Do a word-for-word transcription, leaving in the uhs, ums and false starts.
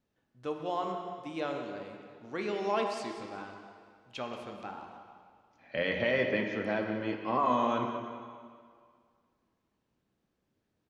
The one, the only, real-life Superman, Jonathan Bell. Hey, hey, thanks for having me on.